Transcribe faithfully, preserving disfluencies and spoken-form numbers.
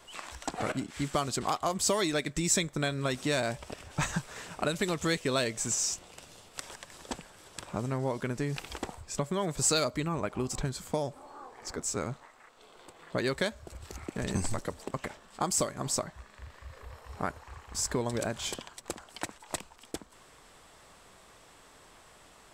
Right, you, you bandaged him. I, I'm sorry, like, it desynced and then, like, yeah. I didn't think I'd break your legs. It's... I don't know what we're gonna do. There's nothing wrong with the server. I've been on, like, loads of times before. It's good server. Right, you okay? Yeah, yeah, back up. Okay. I'm sorry, I'm sorry. Alright, let's go along the edge.